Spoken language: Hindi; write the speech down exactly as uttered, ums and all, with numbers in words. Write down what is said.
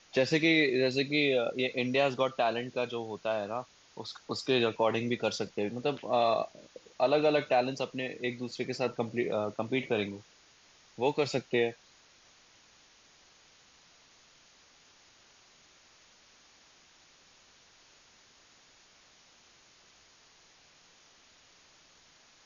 जैसे कि जैसे कि ये इंडियाज गॉट टैलेंट का जो होता है ना, उस उसके अकॉर्डिंग भी कर सकते हैं, मतलब अलग अलग टैलेंट्स अपने एक दूसरे के साथ कम्पीट करेंगे, वो कर सकते हैं।